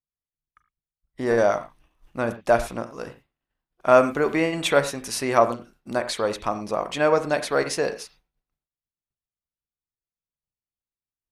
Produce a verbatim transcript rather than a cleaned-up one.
Yeah, no, definitely. Um, but it'll be interesting to see how the next race pans out. Do you know where the next race is?